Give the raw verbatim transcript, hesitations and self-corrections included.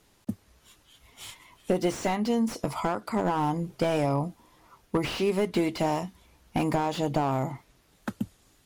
The descendants of Harkaran Deo were Shiva Dutta and Gajadhar.